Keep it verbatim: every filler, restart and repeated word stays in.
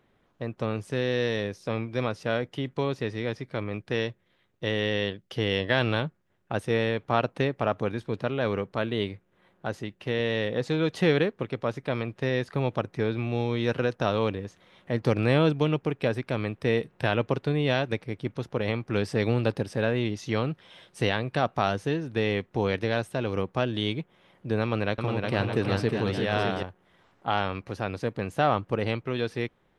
Entonces son demasiados equipos y así básicamente eh, el que gana hace parte para poder disputar la Europa League. Así que eso es lo chévere porque básicamente es como partidos muy retadores. El torneo es bueno porque básicamente te da la oportunidad de que equipos, por ejemplo, de segunda, tercera división sean capaces de poder llegar hasta la Europa League de una manera como que antes no se podía, ah, pues ah, no se pensaban. Por ejemplo, yo sé